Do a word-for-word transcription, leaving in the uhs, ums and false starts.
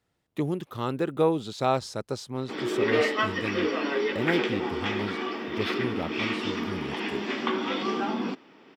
تِہُنٛد خانٛدر گوٚو زٕساس ستھَس منٛز تہٕ سۄ ٲس تِہنٛدٮ۪ن این آٮٔی ٹی دۄہَن منٛز جشنو راگھون سٕنٛز جوٗنیئر تہِ۔